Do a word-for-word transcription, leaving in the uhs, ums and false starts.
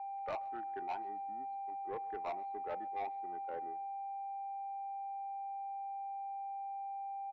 Staffel gelang ihm dies und dort gewann er sogar die Bronzemedaille.